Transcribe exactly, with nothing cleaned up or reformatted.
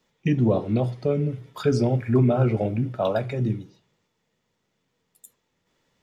Edward Norton présente l'hommage rendu par l'Académie.